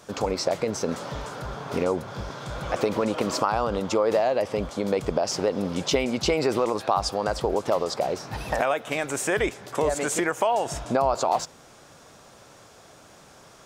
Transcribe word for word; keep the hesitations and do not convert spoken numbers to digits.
twenty seconds, and you know, I think when you can smile and enjoy that, I think you make the best of it, and you change you change as little as possible, and that's what we'll tell those guys. I like Kansas City, close yeah, to Cedar Falls. No, it's awesome.